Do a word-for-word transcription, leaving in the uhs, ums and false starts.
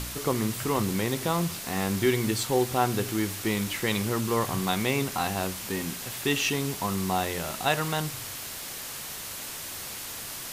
coming through on the main account, and during this whole time that we've been training Herblore on my main, I have been fishing on my uh, Ironman.